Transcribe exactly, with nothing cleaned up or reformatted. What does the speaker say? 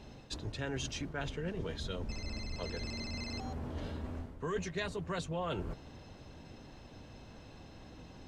And Tanner's a cheap bastard anyway, so I'll get it. Perugia Castle, press one.